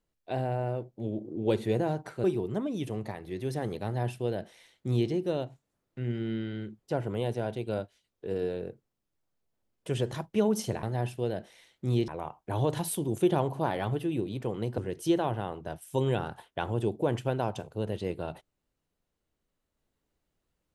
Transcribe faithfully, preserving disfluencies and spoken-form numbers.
呃，我我觉得可会有那么一种感觉，就像你刚才说的，你这个，嗯，叫什么呀？叫这个，呃，就是它飙起来，刚才说的，你来了，然后它速度非常快，然后就有一种那个是街道上的风啊，然后就贯穿到整个的这个